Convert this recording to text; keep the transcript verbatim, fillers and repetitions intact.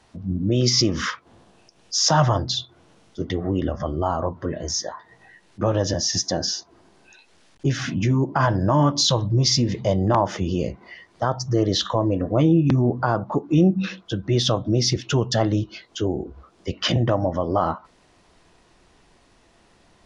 submissive servant to the will of Allah Rabbul Izzah. Brothers and sisters, if you are not submissive enough here, that day is coming when you are going to be submissive totally to the kingdom of Allah.